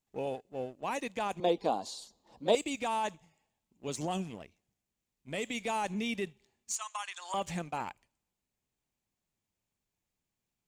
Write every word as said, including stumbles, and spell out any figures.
well, well, why did God make us? Maybe God was lonely. Maybe God needed somebody to love him back.